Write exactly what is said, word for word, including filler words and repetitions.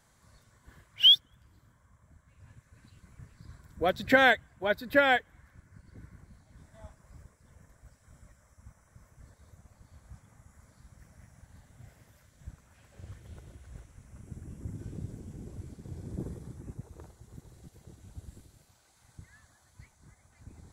Watch the track. Watch the track.